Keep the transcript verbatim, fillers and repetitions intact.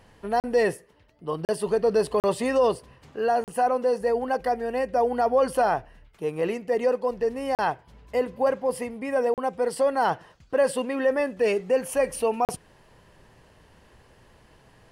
Hernández, donde sujetos desconocidos lanzaron desde una camioneta una bolsa que en el interior contenía el cuerpo sin vida de una persona, presumiblemente del sexo masculino.